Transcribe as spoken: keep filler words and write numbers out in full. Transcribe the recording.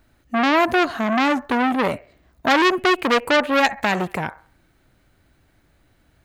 ᱱᱚᱣᱟ ᱫᱚ ᱦᱟᱢᱟᱞ ᱛᱩᱞ ᱨᱮ ᱚᱞᱤᱢᱯᱤᱠ ᱨᱮᱠᱚᱨᱰ ᱨᱮᱭᱟᱜ ᱛᱟᱹᱞᱤᱠᱟ।